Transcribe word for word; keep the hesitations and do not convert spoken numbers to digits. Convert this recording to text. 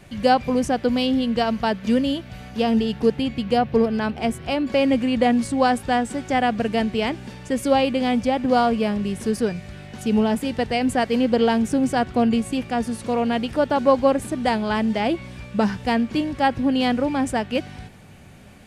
tiga puluh satu Mei hingga empat Juni yang diikuti tiga puluh enam S M P negeri dan swasta secara bergantian sesuai dengan jadwal yang disusun. Simulasi P T M saat ini berlangsung saat kondisi kasus corona di Kota Bogor sedang landai, bahkan tingkat hunian rumah sakit